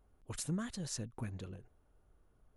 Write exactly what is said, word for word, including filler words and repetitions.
"What's the matter?" said Gwendolen.